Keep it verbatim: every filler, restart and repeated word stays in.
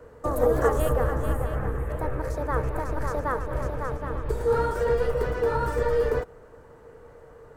מחשבה, מחשבה, מחשבה.